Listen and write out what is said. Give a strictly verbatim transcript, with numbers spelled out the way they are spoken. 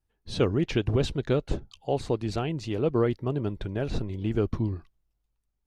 Sir Richard Westmacott also designed the elaborate monument to Nelson in Liverpool.